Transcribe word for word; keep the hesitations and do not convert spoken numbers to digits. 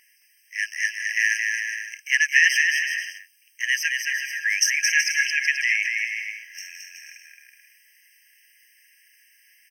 And, and, and in a vision, it is a fruit even as it is a